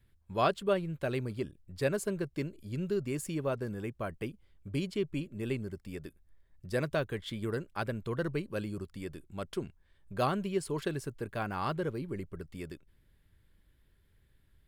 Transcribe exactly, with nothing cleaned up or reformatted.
வாஜ்பாயின் தலைமையில் ஜனசங்கத்தின் இந்து தேசியவாத நிலைப்பாட்டை பிஜேபி நிலைநிறுத்தியது, ஜனதா கட்சியுடன் அதன் தொடர்பை வலியுறுத்தியது மற்றும் காந்திய சோஷலிசத்திற்கான ஆதரவை வெளிப்படுத்தியது.